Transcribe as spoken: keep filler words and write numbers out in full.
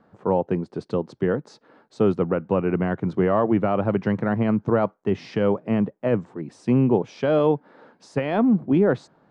for all things distilled spirits. So as the red-blooded Americans we are, we vow to have a drink in our hand throughout this show and every single show. Sam, we are